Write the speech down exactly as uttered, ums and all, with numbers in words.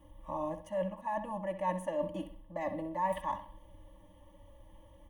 ขอเชิญลูกค้าดูบริการเสริมอีกแบบหนึ่งได้ค่ะ